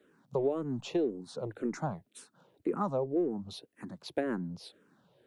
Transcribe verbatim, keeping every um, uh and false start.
The one chills and contracts, the other warms and expands.